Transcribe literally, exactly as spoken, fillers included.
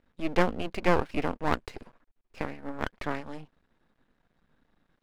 You don't need to go if you don't want to, Carrie remarked dryly.